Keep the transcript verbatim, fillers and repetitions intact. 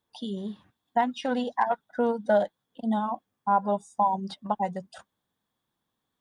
He eventually outgrew the inner bubble formed by the two.